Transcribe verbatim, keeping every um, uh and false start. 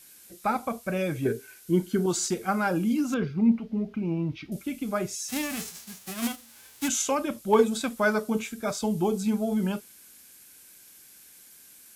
etapa prévia em que você analisa junto com o cliente o que, que vai ser esse sistema e só depois você faz a quantificação do desenvolvimento.